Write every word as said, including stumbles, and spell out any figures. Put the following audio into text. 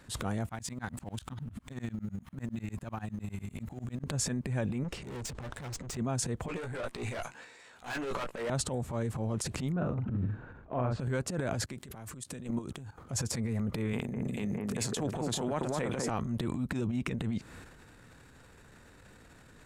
Så jeg er faktisk ikke engang forsker, øhm, men øh, der var en, øh, en god ven, der sendte det her link øh, til podcasten til mig og sagde, prøv lige at høre det her. Og han ved godt, hvad jeg står for i forhold til klimaet. Mm. Og så hørte jeg det, og så gik det bare fuldstændig imod det. Og så tænkte jeg, jamen det er en, en, en, altså to professorer, der taler sammen. Det er udgivet af Weekendavis.